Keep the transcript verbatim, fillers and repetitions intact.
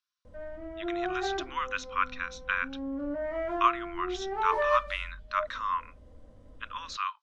You can listen to more of this podcast at audiomorphs dot podbean dot com. And also,